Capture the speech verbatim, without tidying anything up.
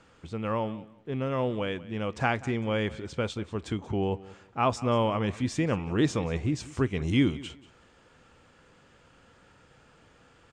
in their own in their own way, you know, tag team way, especially for Too Cool. Al Snow, I mean, if you've seen him recently, he's freaking huge.